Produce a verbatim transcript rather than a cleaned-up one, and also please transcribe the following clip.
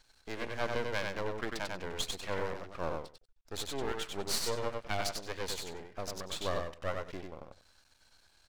Even had there been no pretenders to carry on the cult, the Stuarts would still have passed into history as much loved by the people.